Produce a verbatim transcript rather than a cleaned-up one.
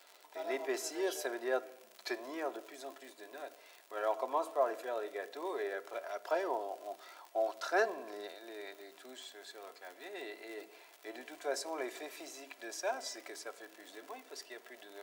Et l'épaissir, ça veut dire tenir de plus en plus de notes. Alors on commence par les faire les gâteaux et après, après on, on, on traîne les, les, les touches sur le clavier et, et, et de toute façon l'effet physique de ça, c'est que ça fait plus de bruit parce qu'il n'y a plus de